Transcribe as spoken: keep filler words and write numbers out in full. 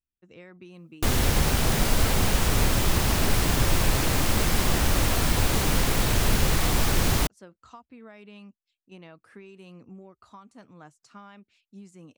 with Airbnb. So copywriting, you know, creating more content in less time, using